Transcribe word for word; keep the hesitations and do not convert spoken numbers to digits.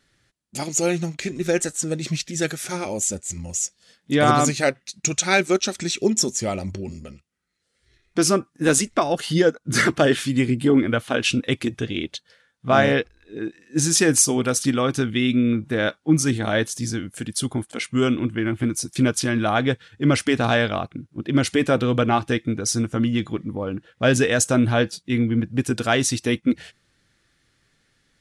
warum soll ich noch ein Kind in die Welt setzen, wenn ich mich dieser Gefahr aussetzen muss? Ja. Also, dass ich halt total wirtschaftlich und sozial am Boden bin. Beson- da sieht man auch hier dabei, wie die Regierung in der falschen Ecke dreht. Weil ja. äh, es ist jetzt so, dass die Leute wegen der Unsicherheit, die sie für die Zukunft verspüren und wegen der finanziellen Lage immer später heiraten und immer später darüber nachdenken, dass sie eine Familie gründen wollen. Weil sie erst dann halt irgendwie mit Mitte dreißig denken,